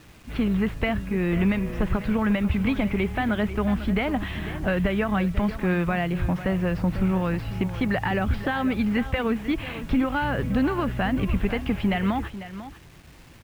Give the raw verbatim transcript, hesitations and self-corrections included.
Ils espèrent que le même, ça sera toujours le même public, hein, que les fans resteront fidèles. Euh, D'ailleurs, hein, ils pensent que voilà, les Françaises sont toujours euh, susceptibles à leur charme. Ils espèrent aussi qu'il y aura de nouveaux fans et puis peut-être que finalement... finalement